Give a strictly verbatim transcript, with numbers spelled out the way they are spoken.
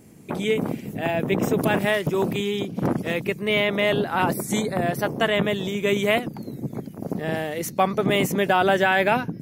ये big super है जो कि कितने एम एल अस्सी सत्तर एम एल ली गई है इस पंप में, इसमें डाला जाएगा।